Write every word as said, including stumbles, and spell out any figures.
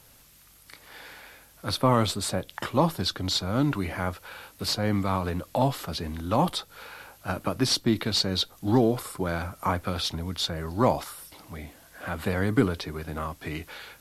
As far as the set cloth is concerned, we have the same vowel in off as in lot, uh, but this speaker says roth, where I personally would say roth. We have variability within our P,